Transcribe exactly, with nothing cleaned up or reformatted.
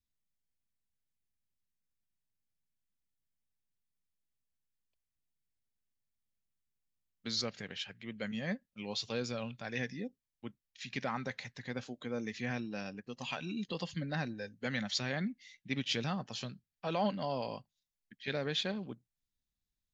بالظبط يا باشا، هتجيب الباميه الوسطيه زي اللي قلت عليها ديت. وفي كده عندك حته كده فوق كده اللي فيها ال- اللي بتطح اللي بتقطف منها ال- الباميه نفسها يعني. دي بتشيلها عشان العون اه. بتشيلها يا باشا.